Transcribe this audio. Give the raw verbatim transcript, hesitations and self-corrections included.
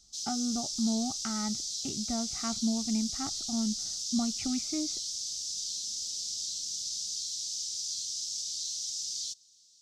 a lot more, and it does have more of an impact on my choices.